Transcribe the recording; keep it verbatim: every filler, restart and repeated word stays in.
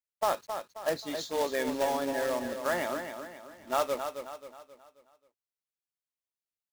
But as he saw them lying there on the ground, another